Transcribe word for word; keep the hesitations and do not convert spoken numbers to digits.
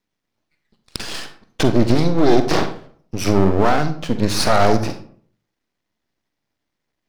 To begin with, you want to decide